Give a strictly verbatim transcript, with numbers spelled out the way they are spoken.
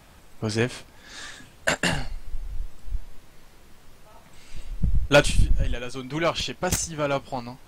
Joseph. Là, tu... il a la zone douleur, je sais pas s'il va la prendre. Hein.